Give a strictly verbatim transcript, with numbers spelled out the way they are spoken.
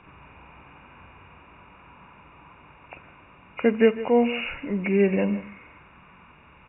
Кобяков, Гелен.